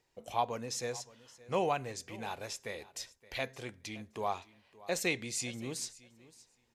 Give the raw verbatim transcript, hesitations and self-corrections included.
Khwabone says no one has been arrested. Patrick Dintwa, S A B C News.